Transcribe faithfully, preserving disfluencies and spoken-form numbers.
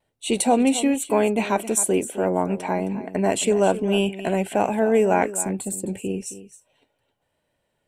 She told me she was going to have to sleep for a long time, and that she loved me, and I felt her relax into some peace.